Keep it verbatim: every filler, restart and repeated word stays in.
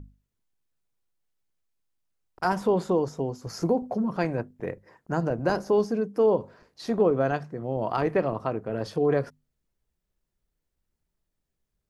あ、そうそうそうそう、すごく細かいんだって。なんだ、だ、そうすると、主語を言わなくても相手がわかるから省略